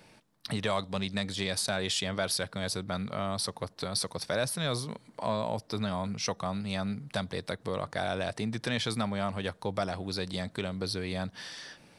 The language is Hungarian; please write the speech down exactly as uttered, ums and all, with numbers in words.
így Reactban, így Next.js-szel és ilyen Vercel környezetben uh, szokott, uh, szokott fejleszteni, az a, ott nagyon sokan ilyen templétekből akár el lehet indítani, és ez nem olyan, hogy akkor belehúz egy ilyen különböző ilyen